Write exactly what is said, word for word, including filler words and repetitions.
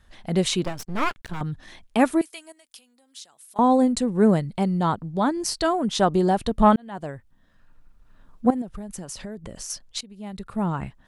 And if she does not come, everything in the kingdom shall fall into ruin, and not one stone shall be left upon another." When the princess heard this, she began to cry,